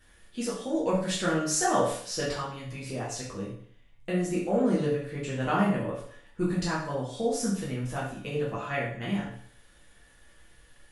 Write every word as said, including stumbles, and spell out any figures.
He's a whole orchestra himself, said Tommy enthusiastically, and is the only living creature that I know of who can tackle a whole symphony without the aid of a hired man.